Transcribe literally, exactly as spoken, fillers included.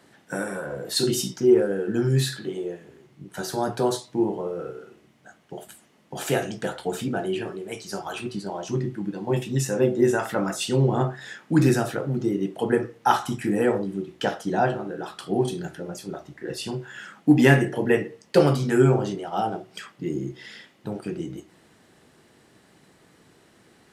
euh, solliciter euh, le muscle et, euh, de façon intense pour, euh, pour, pour faire de l'hypertrophie, bah, les gens, les mecs, ils en rajoutent, ils en rajoutent, et puis au bout d'un moment, ils finissent avec des inflammations, hein, ou, des, infla ou des, des problèmes articulaires au niveau du cartilage, hein, de l'arthrose, une inflammation de l'articulation, ou bien des problèmes tendineux en général, hein, des, donc des, des